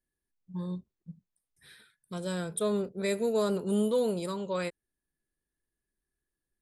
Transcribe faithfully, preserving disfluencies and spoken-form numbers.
어, 맞아요. 좀 외국어는 운동 이런 거에